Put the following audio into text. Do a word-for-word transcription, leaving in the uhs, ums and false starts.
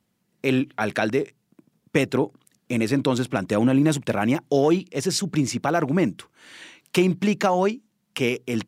el alcalde Petro en ese entonces plantea una línea subterránea. Hoy ese es su principal argumento. ¿Qué implica hoy? Que el